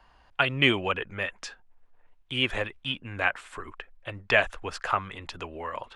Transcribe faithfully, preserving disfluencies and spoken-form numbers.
I knew what it meant. Eve had eaten that fruit, and death was come into the world.